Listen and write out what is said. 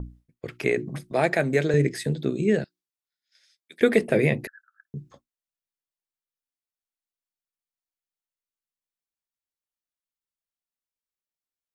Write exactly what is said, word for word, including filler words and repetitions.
porque va a cambiar la dirección de tu vida. Yo creo que está bien.